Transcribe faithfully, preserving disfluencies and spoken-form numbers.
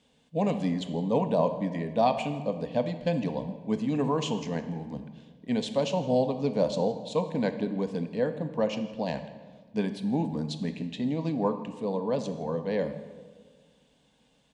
One of these will no doubt be the adoption of the heavy pendulum with universal joint movement in a special hold of the vessel so connected with an air compression plant that its movements may continually work to fill a reservoir of air.